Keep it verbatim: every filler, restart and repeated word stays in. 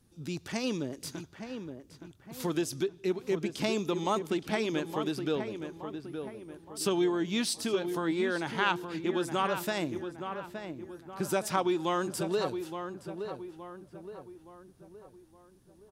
The payment, the payment, for this, it, it became the monthly payment for this building. So we were used to it for a year and a half. It was not a thing. It was not a thing. Because that's how we learned to live.